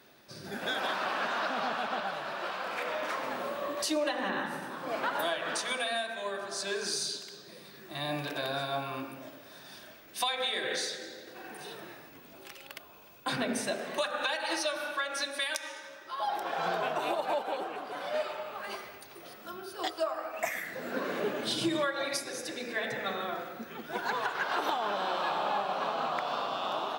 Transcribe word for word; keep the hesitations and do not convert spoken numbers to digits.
Two and a half. Right, two and a half orifices, and um, five years. Unacceptable. What? That is a friends and family? Oh. I'm so sorry. You are useless to be granted a loan. Oh.